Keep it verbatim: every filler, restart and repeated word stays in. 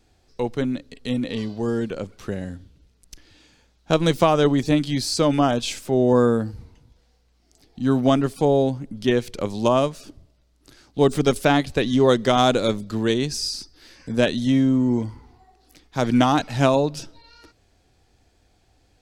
open in a word of prayer. Heavenly Father, we thank you so much for your wonderful gift of love. Lord, for the fact that you are a God of grace, that you have not held